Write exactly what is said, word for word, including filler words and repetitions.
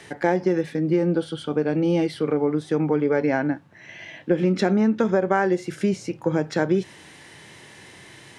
la calle defendiendo su soberanía y su revolución bolivariana. Los linchamientos verbales y físicos a chavistas